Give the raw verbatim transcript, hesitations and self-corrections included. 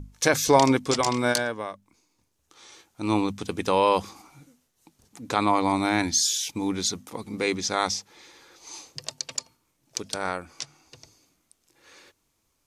Teflon they put on there, but I normally put a bit of oil, gun oil on there, and it's smooth as a fucking baby's ass. Put our